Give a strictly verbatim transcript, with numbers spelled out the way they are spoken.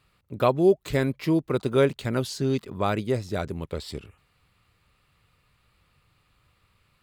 گوٗا ہُک کھٮ۪ن چھُ پرتگٲلی کھٮ۪نو سۭتۍ واریٛاہ زِیادٕ مُتٲثِر۔